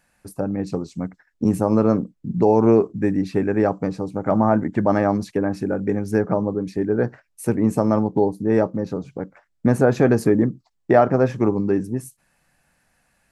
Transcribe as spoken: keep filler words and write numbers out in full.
göstermeye çalışmak, insanların doğru dediği şeyleri yapmaya çalışmak ama halbuki bana yanlış gelen şeyler, benim zevk almadığım şeyleri sırf insanlar mutlu olsun diye yapmaya çalışmak. Mesela şöyle söyleyeyim, bir arkadaş grubundayız biz.